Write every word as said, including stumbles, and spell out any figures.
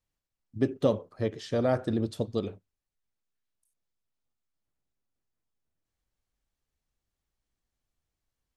بالتوب هيك الشغلات اللي بتفضلها.